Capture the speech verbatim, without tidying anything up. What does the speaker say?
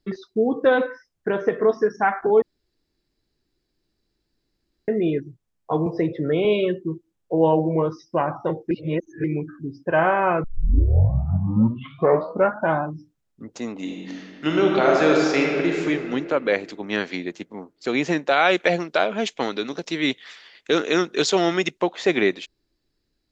escuta para você processar coisas mesmo. Algum sentimento ou alguma situação que você muito frustrado. Caso para caso. Entendi. No meu caso, eu sempre fui muito aberto com minha vida. Tipo, se alguém sentar e perguntar, eu respondo. Eu nunca tive... Eu, eu, eu sou um homem de poucos segredos.